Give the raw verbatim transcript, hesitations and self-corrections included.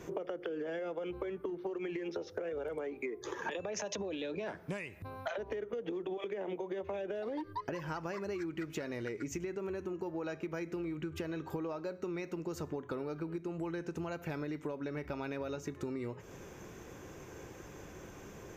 पता चल जाएगा। One point two four million subscriber है भाई के। अरे भाई सच बोल रहे हो क्या? नहीं। अरे तेरे को झूठ बोल के हमको क्या फायदा है भाई? अरे हाँ भाई, मेरा यूट्यूब चैनल है, इसीलिए तो मैंने तुमको बोला कि भाई तुम यूट्यूब चैनल खोलो, अगर तो मैं तुमको सपोर्ट करूंगा, क्योंकि तुम बोल रहे थे तुम्हारा फैमिली प्रॉब्लम है, कमाने वाला सिर्फ तुम ही हो।